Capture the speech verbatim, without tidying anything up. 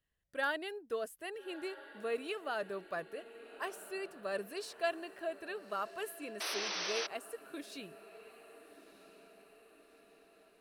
پرانین دوستن ہٕنٛد ؤری وادو پتہٕ اسہ سۭتۍ ورزش کرنہٕ خٲطرٕ واپس ینہٕ سۭتۍ گٔیہ اسہ خوشی۔